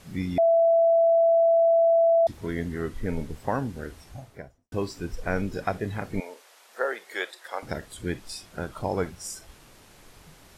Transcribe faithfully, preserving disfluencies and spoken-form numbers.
the and European Legal Farmers podcast hosted, and I've been having very good contacts with uh, colleagues